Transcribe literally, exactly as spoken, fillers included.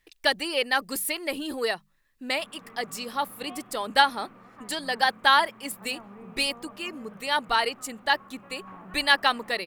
ਕਦੇ ਇੰਨਾ ਗੁੱਸੇ ਨਹੀਂ ਹੋਇਆ! ਮੈਂ ਇੱਕ ਅਜਿਹਾ ਫਰਿੱਜ ਚਾਹੁੰਦਾ ਹਾਂ ਜੋ ਲਗਾਤਾਰ ਇਸ ਦੇ ਬੇਤੁਕੇ ਮੁੱਦਿਆਂ ਬਾਰੇ ਚਿੰਤਾ ਕੀਤੇ ਬਿਨਾਂ ਕੰਮ ਕਰੇ।